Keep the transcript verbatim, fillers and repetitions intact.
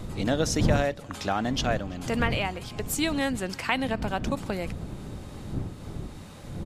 innere Sicherheit und klaren Entscheidungen. Denn mal ehrlich, Beziehungen sind keine Reparaturprojekte.